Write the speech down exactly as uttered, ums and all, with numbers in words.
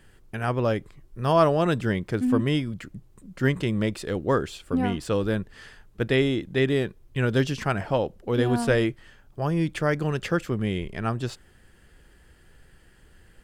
And I'll be like, no, I don't want to drink. Because mm-hmm. for me, dr- drinking makes it worse for yeah. me. So then, but they, they didn't, you know, they're just trying to help. Or they yeah. would say, why don't you try going to church with me? And I'm just,